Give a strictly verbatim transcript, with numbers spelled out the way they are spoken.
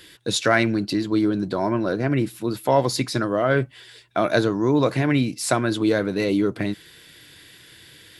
Australian winters where you're in the Diamond League? How many, was it five or six in a row uh, as a rule? Like how many summers were you over there, European?